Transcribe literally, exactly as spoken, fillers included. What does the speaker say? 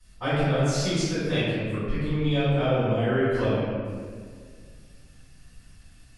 I cannot cease to thank him for picking me up out of the miry clay.